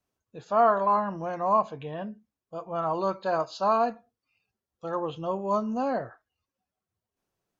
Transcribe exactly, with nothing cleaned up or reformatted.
The fire alarm went off again, but when I looked outside, there was no one there.